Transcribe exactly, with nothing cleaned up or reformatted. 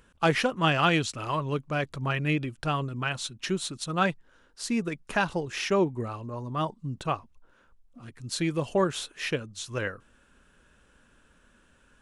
I shut my eyes now and look back to my native town in Massachusetts, and I see the cattle showground on the mountain top. I can see the horse sheds there.